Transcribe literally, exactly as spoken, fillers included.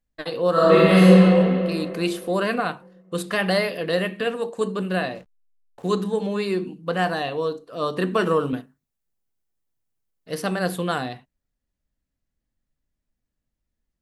और अभी मैं सुन रहा हूँ कि क्रिश फोर है ना, उसका डायरेक्टर वो खुद बन रहा है। खुद वो मूवी बना रहा है, वो ट्रिपल रोल में। ऐसा मैंने सुना है।